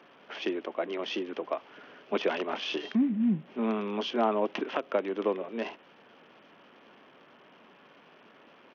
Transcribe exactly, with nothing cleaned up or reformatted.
シールとか日本シールとかもちろんありますし、うんうんうん、もちろんあのサッカーでいうとどんどんね